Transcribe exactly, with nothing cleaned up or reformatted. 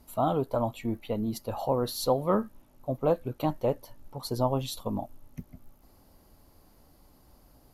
Enfin, le talentueux pianiste Horace Silver complète le quintet pour ces enregistrements.